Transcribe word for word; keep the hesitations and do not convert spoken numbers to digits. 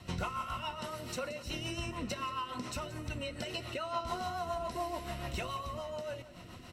강철의 심장 천둥이 내게 펴고 겨울